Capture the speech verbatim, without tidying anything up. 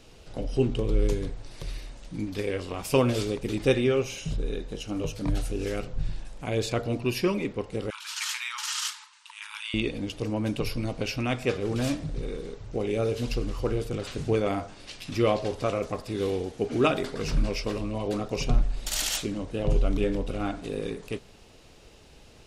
conjunto de, de razones, de criterios, eh, que son los que me hace llegar a esa conclusión, y porque realmente creo que hay en estos momentos una persona que reúne eh, cualidades mucho mejores de las que pueda yo aportar al Partido Popular, y por eso no solo no hago una cosa, sino que hago también otra eh, que